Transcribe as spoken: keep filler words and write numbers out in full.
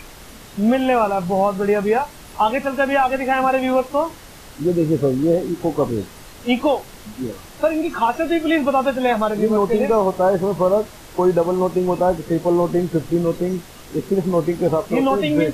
मिलने वाला है। बहुत बढ़िया भैया, आगे चलते भैया, आगे दिखाएं हमारे व्यूअर्स को। ये देखिए सर, ये है इको का पेड़। इको सर, इनकी खासियत भी प्लीज बताते चले हमारे व्यूअर्स। नोटिंग का होता है इसमें फर्क, कोई डबल नोटिंग होता है, triple noting, fifty noting, six noting के साथ। ये नोटिंग